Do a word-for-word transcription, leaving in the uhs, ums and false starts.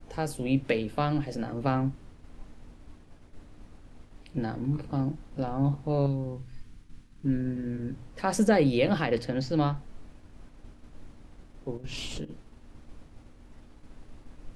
它属于北方还是南方？南方。然后，嗯，它是在沿海的城市吗？不是。